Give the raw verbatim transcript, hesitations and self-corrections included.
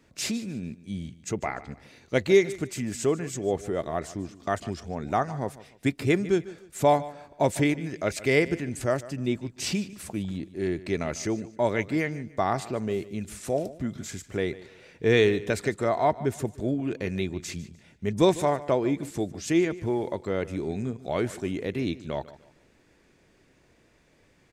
Timen i tobakken. Regeringspartiets sundhedsordfører Rasmus Horn Langhoff vil kæmpe for at finde og skabe den første nikotinfrie øh, generation, og regeringen barsler med en forebyggelsesplan, øh, der skal gøre op med forbruget af nikotin. Men hvorfor dog ikke fokusere på at gøre de unge røgfri? Er det ikke nok?